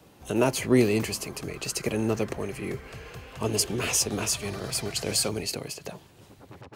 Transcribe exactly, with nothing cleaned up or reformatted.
And that's really interesting to me, just to get another point of view on this massive, massive universe in which there are so many stories to tell.